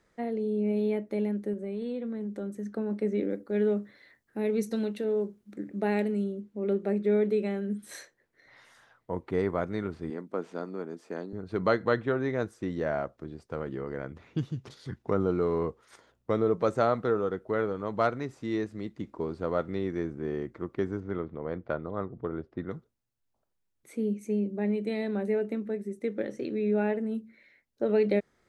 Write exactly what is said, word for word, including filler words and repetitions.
y veía tele antes de irme, entonces como que sí recuerdo haber visto mucho Barney o los Backyardigans. Ok, Barney lo seguían pasando en ese año. O sea, Back, Backyardigans, sí, ya, pues yo estaba yo grande cuando lo, cuando lo pasaban, pero lo recuerdo, ¿no? Barney sí es mítico, o sea, Barney desde, creo que es desde los noventa, ¿no? Algo por el estilo. Sí, sí, Barney tiene demasiado tiempo de existir, pero sí, vi Barney, los Backyardigans.